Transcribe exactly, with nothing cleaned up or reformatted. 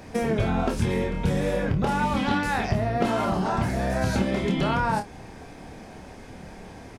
Mile high air, say goodbye.